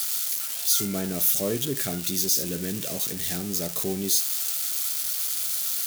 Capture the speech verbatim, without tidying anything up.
Zu meiner Freude kam dieses Element auch in Herrn Sacconis